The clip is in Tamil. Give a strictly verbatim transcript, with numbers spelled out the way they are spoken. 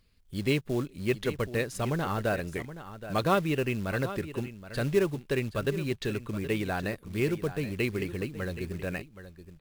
இதேபோல் இயற்றப்பட்ட சமண ஆதாரங்கள் மகாவீரரின் மரணத்திற்கும் சந்திரகுப்தரின் பதவியேற்றலுக்கும் இடையிலான வேறுபட்ட இடைவெளிகளை வழங்குகின்றன.